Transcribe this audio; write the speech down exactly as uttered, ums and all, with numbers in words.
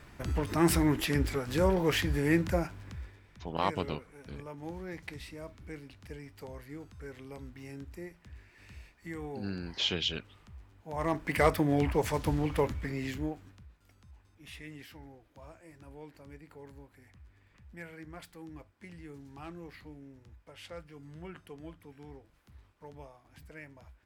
L'importanza non c'entra, geologo si diventa Fumabado, per sì. l'amore che si ha per il territorio, per l'ambiente. Io Mm, sì, sì. ho arrampicato molto, ho fatto molto alpinismo, i segni sono qua e una volta mi ricordo che mi era rimasto un appiglio in mano su un passaggio molto molto duro, roba estrema.